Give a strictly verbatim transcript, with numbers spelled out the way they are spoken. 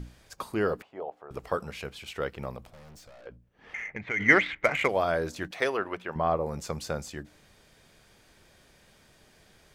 It's clear appeal for the partnerships you're striking on the plan side. And so you're specialized, you're tailored with your model in some sense. You're